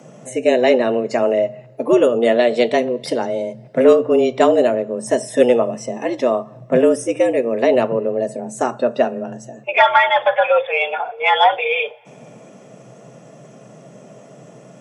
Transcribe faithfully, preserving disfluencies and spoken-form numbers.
စီကံလိုက်နာမှုကြောင့်လည်းအခုလိုအမြန်လန်းရင်တိုက်မှုဖြစ်လာရင်ဘလို့အကူအညီတောင်းနေတာတွေကိုဆက်ဆွေးနွေးမှာပါဆရာအဲ့ဒီတော့ဘလို့စီကံတွေကိုလိုက်နာဖို့လိုမလဲဆိုတာစပြောပြပေးပါလားဆရာစီကံပိုင်းနဲ့ပတ်သက်လို့ဆိုရင်တော့အမြန်လန်းပြီး